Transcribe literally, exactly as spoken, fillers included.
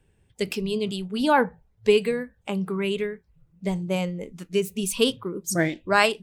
the community. We are bigger and greater than then th- this, these hate groups, right? Right?